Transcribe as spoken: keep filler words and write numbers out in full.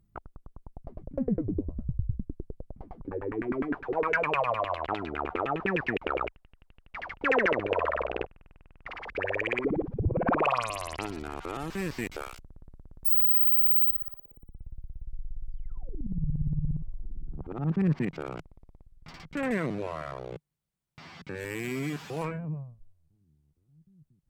Another visitor. Another visitor. Stay a while. Stay forever.